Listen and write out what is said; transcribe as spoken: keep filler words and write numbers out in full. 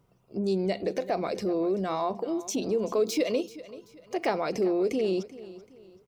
nhìn nhận được tất cả mọi thứ nó cũng chỉ như một câu chuyện ý. Tất cả mọi thứ thì